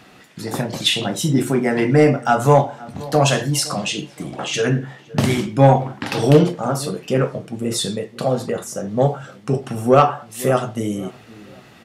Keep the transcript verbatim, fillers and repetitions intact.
Je vous ai fait un petit schéma ici. Des fois, il y avait même, avant, temps jadis, quand j'étais jeune, des bancs ronds hein, sur lesquels on pouvait se mettre transversalement pour pouvoir faire des,